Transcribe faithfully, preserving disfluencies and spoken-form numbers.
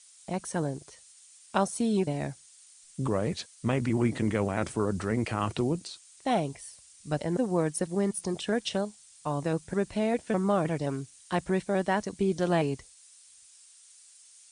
Excellent. I'll see you there. Great. Maybe we can go out for a drink afterwards? Thanks, but in the words of Winston Churchill, although prepared for martyrdom, I prefer that it be delayed.